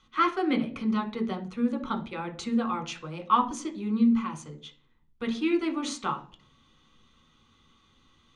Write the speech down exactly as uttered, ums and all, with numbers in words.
Half a minute conducted them through the pump yard to the archway opposite Union Passage, but here they were stopped.